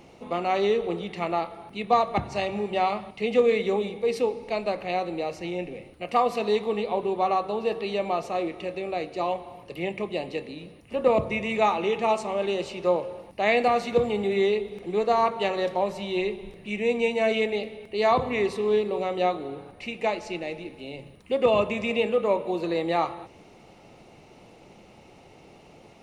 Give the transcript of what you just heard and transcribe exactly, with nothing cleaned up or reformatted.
ဘဏ္ဍာရေးဝန်ကြီးဌာနပြည်ပပိုင်ဆိုင်မှုများထိန်းချုပ်ရေးရုံး၏ပိတ်ဆို့ကန့်သတ်ခံရသူများစာရင်းတွင်၂၀၁၄ခုနှစ်အောက်တိုဘာလ၃၁ရက်မှစ၍ထည့်သွင်းလိုက်ကြောင်းသတင်းထုတ်ပြန်ချက်သည်လွှတ်တော်တည်တည်ကအလေးထားဆောင်ရွက်လျက်ရှိသောတိုင်းရင်းသားစည်းလုံးညီညွတ်ရေးအမျိုးသားပြန်လည်ပေါင်းစည်းရေးပြည်တွင်းငြိမ်းချမ်းရေးနှင့်တရားဥပဒေစိုးရေးလုပ်ငန်းများကိုထိခိုက်စေနိုင်သည့်အပြင်လွှတ်တော်တည်တည်နှင့်လွှတ်တော်ကိုယ်စားလှယ်များ